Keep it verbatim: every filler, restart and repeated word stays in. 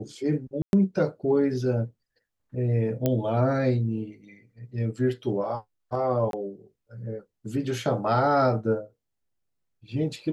ver muita coisa é, online, é, virtual, é, videochamada. Gente, que